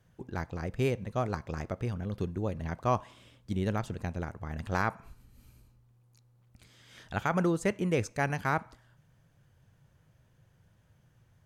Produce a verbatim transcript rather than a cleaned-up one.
หลากหลายเพศและก็หลากหลายประเภทของนักลงทุนด้วยนะครับก็ยินดีต้อนรับสู่การตลาดวายนะครับเอาละครับมาดูเซตอินเด็กซ์กันนะครับ